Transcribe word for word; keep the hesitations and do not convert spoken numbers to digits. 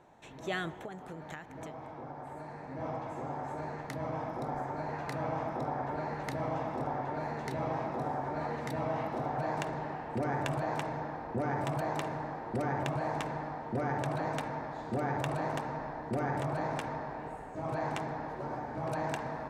Il y a un point de contact.